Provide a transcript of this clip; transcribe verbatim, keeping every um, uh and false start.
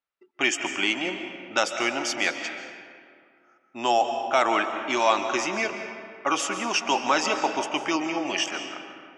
преступлением, достойным смерти. Но король Иоанн Казимир рассудил, что Мазепа поступил неумышленно,